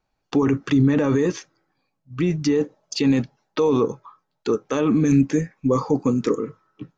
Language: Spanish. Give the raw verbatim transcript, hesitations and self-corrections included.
Por primera vez, Bridget tiene todo totalmente bajo control.